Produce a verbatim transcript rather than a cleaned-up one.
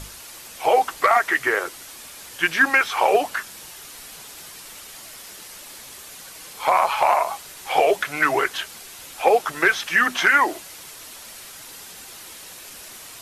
Hulk back again. Did you miss Hulk? Ha ha. Hulk knew it. Hulk missed you too.